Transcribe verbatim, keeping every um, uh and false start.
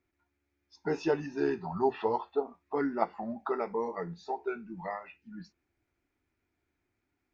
Spécialisé dans l'eau-forte, Paul Lafont collabore à une centaine d'ouvrages illustrés.